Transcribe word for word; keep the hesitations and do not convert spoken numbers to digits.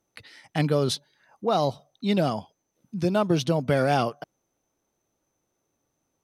and goes, well, you know, the numbers don't bear out.